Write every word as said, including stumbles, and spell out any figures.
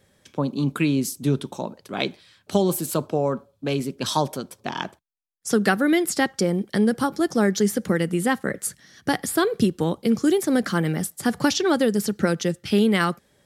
point increase due to COVID, right? Policy support basically halted that. So government stepped in and the public largely supported these efforts. But some people, including some economists, have questioned whether this approach of pay now